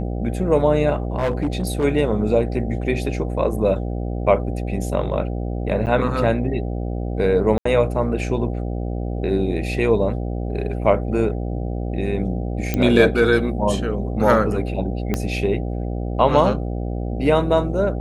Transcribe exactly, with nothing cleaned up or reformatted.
bütün Romanya halkı için söyleyemem. Özellikle Bükreş'te çok fazla farklı tip insan var. Yani hem Aha. kendi e, Romanya vatandaşı olup e, şey olan e, farklı e, düşünenler, milletlere muha- şey oldu. muhafazakar kimisi şey. Ama Aha. bir yandan da